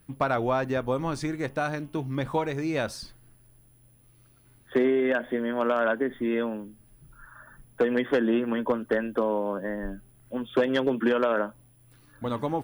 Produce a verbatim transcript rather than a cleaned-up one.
paraguaya, ¿podemos decir que estás en tus mejores días? Sí, así mismo, la verdad que sí, un, estoy muy feliz, muy contento, eh, un sueño cumplido, la verdad. Bueno, ¿cómo